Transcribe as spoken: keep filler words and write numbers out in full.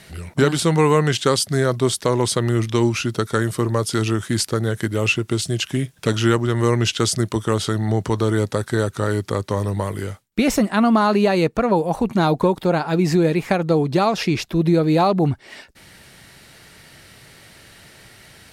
Jo. Ja by som bol veľmi šťastný a dostalo sa mi už do uši taká informácia, že chystá nejaké ďalšie pesničky, takže ja budem veľmi šťastný, pokiaľ sa im mu podaria také, aká je táto Anomália. Pieseň Anomália je prvou ochutnávkou, ktorá avizuje Richardov ďalší štúdiový album.